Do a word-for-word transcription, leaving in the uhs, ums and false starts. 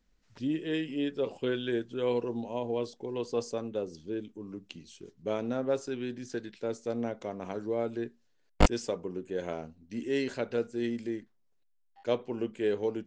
D A e etsa kgoeletso ya hore moaho wa sekolo sa Sandersville o lokiswe. Bana ba sebedisa ditlelase tsa nakwana hajwale tse sa bolokehang. D A e kgathatsehile ka polokeho le